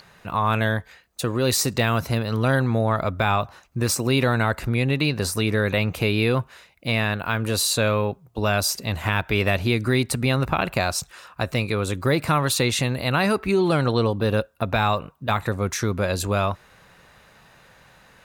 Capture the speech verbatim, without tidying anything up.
an honor to really sit down with him and learn more about this leader in our community, this leader at N K U. And I'm just so blessed and happy that he agreed to be on the podcast. I think it was a great conversation, and I hope you learned a little bit about Doctor Wotruba as well.